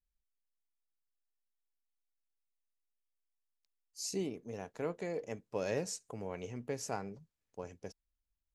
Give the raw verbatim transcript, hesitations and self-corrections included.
Sí, mira, creo que em- puedes, como venís empezando, puedes empezar